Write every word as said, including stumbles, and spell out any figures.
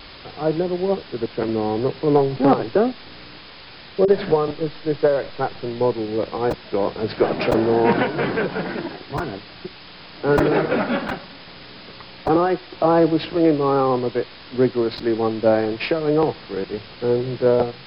I've never worked with a tremolo arm, not for a long time. No, don't. Well, this one, this, this Eric Clapton model that I've got has got a tremolo arm. Mine has. And, uh, and I, I was swinging my arm a bit rigorously one day and showing off, really. And uh,